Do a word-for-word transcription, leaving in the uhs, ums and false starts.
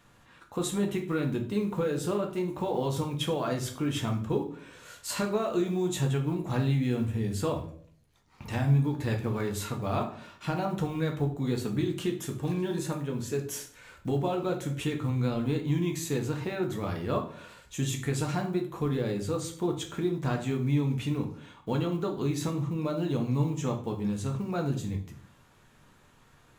코스메틱 브랜드 띵코에서 띵코 어성초 아이스쿨 샴푸, 사과 의무자조금관리위원회에서 대한민국 대표과일 사과, 하남 동네 복국에서 밀키트, 복요리 삼 종 세트, 모발과 두피의 건강을 위해 유닉스에서 헤어드라이어, 주식회사 한빛코리아에서 스포츠크림 다지오 미용 비누, 원영덕 의성 흑마늘 영농조합법인에서 흑마늘 진행됩니다.